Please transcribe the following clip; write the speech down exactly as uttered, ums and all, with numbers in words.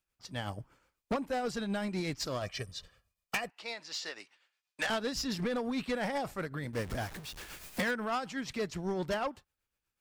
now. one thousand ninety-eight selections at Kansas City. Now, this has been a week and a half for the Green Bay Packers. Aaron Rodgers gets ruled out.